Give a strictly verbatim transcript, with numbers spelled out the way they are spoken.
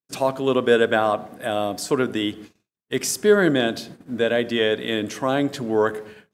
talk a little bit about uh, sort of the experiment that I did in trying to work